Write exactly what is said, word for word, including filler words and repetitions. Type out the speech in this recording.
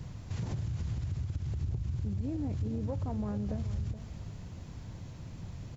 дино и его команда